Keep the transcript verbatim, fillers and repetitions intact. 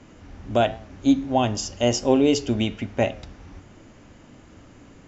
but it wants as always to be prepared